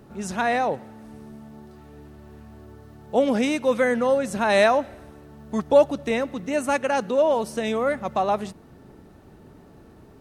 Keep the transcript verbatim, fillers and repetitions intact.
Israel. Omri governou Israel por pouco tempo, desagradou ao Senhor, a palavra de